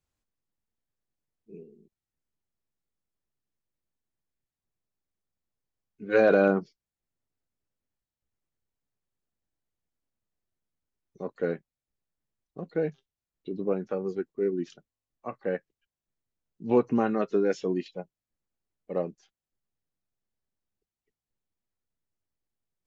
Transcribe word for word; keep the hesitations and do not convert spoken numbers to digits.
Era, ok, ok, tudo bem, estavas a com a lista. Ok, vou tomar nota dessa lista. Pronto.